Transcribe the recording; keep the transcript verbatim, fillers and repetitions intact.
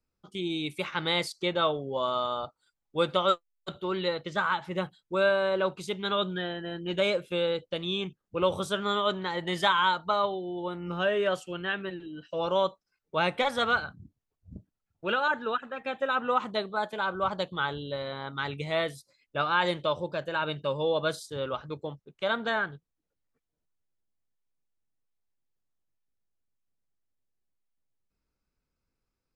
في حماس كده و... وتقعد تقول تزعق في ده، ولو كسبنا نقعد ن- ن- نضايق في التانيين، ولو خسرنا نقعد ن- نزعق بقى ونهيص ونعمل حوارات، وهكذا بقى. ولو قاعد لوحدك هتلعب لوحدك بقى، تلعب لوحدك مع ال- مع الجهاز. لو قاعد انت واخوك هتلعب انت وهو بس لوحدكم، الكلام ده يعني.